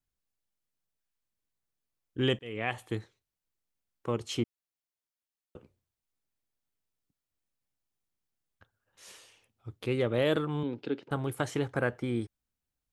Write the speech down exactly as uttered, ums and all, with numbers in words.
Le pegaste, por chi. Ok, a ver, mm, creo que están muy fáciles para ti.